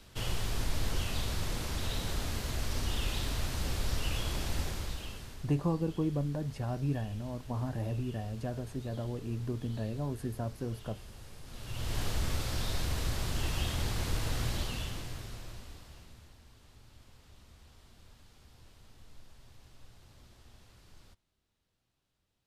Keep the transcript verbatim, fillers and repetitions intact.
देखो अगर कोई बंदा जा भी रहा है ना और वहाँ रह भी रहा है, ज़्यादा से ज़्यादा वो एक दो दिन रहेगा, उस हिसाब से उसका